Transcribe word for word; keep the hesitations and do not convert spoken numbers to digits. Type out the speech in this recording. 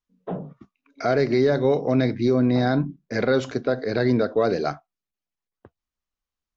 Are gehiago honek dioenean errausketak eragindakoa dela.